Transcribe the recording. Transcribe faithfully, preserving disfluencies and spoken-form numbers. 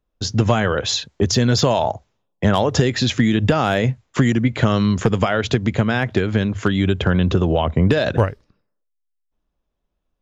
the virus. It's in us all. And all it takes is for you to die, for you to become, for the virus to become active, and for you to turn into the Walking Dead. Right.